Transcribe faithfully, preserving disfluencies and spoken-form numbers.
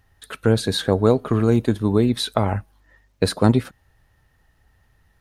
This expresses how well correlated the waves are, as quantified